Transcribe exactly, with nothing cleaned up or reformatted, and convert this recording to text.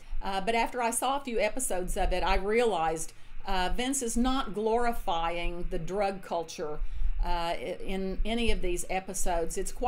Uh, but after I saw a few episodes of it, I realized uh, Vince is not glorifying the drug culture uh, in any of these episodes. It's quite